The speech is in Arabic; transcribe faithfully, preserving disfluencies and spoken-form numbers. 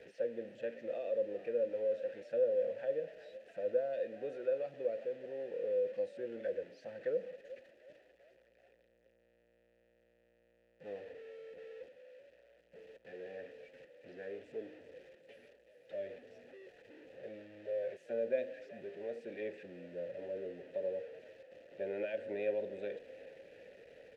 تسجل بشكل اقرب من كده اللي هو شكل ثانوي او حاجه، فده الجزء ده لوحده بعتبره قصير الاجل، صح كده؟ اه تمام زي الفل. طيب السندات بتمثل ايه في الاموال المقترضه؟ لان انا عارف ان هي برضه زي